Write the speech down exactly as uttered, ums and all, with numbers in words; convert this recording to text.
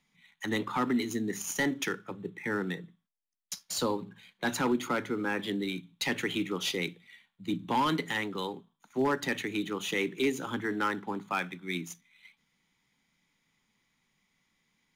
and then carbon is in the center of the pyramid. So that's how we try to imagine the tetrahedral shape. The bond angle for tetrahedral shape is one hundred nine point five degrees.